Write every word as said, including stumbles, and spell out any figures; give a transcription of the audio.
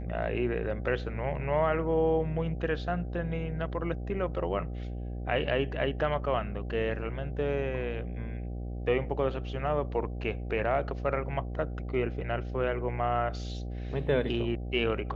ahí de la empresa. No, no algo muy interesante ni nada por el estilo, pero bueno, ahí, ahí, ahí estamos acabando. Que realmente mm, estoy un poco decepcionado porque esperaba que fuera algo más práctico y al final fue algo más Muy teórico. y teórico.